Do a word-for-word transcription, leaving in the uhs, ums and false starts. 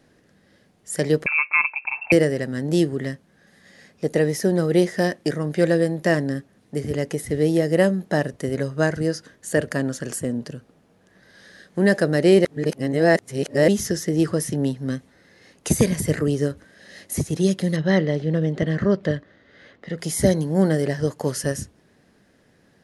Salió por la carretera de la mandíbula, le atravesó una oreja y rompió la ventana desde la que se veía gran parte de los barrios cercanos al centro. Una camarera de aviso se dijo a sí misma: ¿qué será ese ruido? Se diría que una bala y una ventana rota, pero quizá ninguna de las dos cosas.